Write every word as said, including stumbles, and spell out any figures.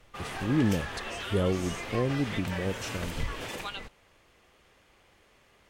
If we met, there would only be more trouble.